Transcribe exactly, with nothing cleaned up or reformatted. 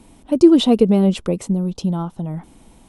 I do wish I could manage breaks in the routine oftener.